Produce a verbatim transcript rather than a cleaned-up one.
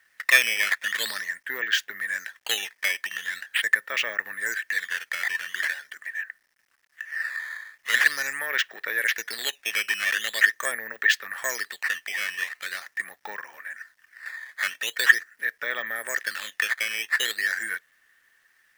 kainuulaisten romanien työllistyminen, kouluttautuminen sekä tasa-arvon ja yhteenvertaisuuden lisääntyminen. Ensimmäinen maaliskuuta järjestetyn loppuvebinaarin avasi Kainuun opiston hallituksen puheenjohtaja Timo Korhonen. Hän totesi, että elämää varten hankkeesta on ollut selviä hyötyjä.